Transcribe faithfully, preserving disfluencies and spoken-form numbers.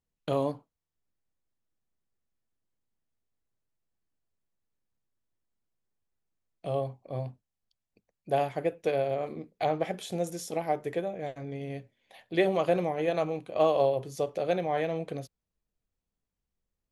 اه. اه. اه. ده حاجات آه، انا ما بحبش الناس دي الصراحه قد كده يعني. ليهم اغاني معينه ممكن اه اه بالظبط اغاني معينه ممكن.